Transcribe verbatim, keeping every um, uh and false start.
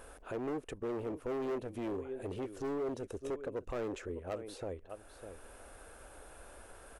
I moved to bring him fully into view, and he flew into the thick of a pine tree, out of sight.